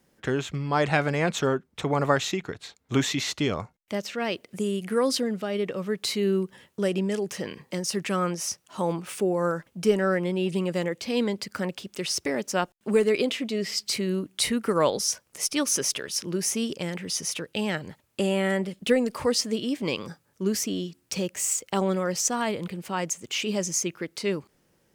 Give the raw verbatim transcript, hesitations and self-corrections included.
characters might have an answer to one of our secrets, Lucy Steele. That's right. The girls are invited over to Lady Middleton and Sir John's home for dinner and an evening of entertainment to kind of keep their spirits up, where they're introduced to two girls, the Steele sisters, Lucy and her sister Anne. And during the course of the evening, Lucy takes Eleanor aside and confides that she has a secret too.